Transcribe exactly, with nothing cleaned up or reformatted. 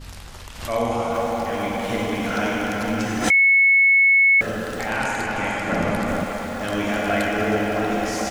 Oh, and we came behind past the campground, and we had like little lights.